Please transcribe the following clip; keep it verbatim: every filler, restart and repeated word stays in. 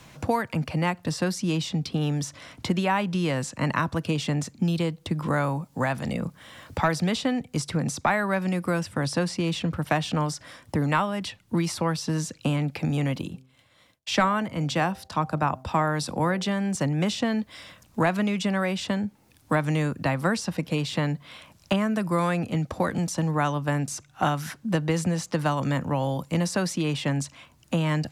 support and connect association teams to the ideas and applications needed to grow revenue. P A R's mission is to inspire revenue growth for association professionals through knowledge, resources, and community. Sean and Jeff talk about P A R's origins and mission, revenue generation, revenue diversification, and the growing importance and relevance of the business development role in associations and